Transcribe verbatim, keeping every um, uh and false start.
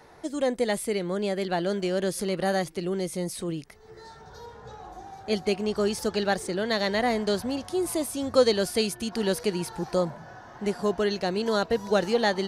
Durante la ceremonia del Balón de Oro celebrada este lunes en Zúrich. El técnico hizo que el Barcelona ganara en dos mil quince cinco de los seis títulos que disputó. Dejó por el camino a Pep Guardiola del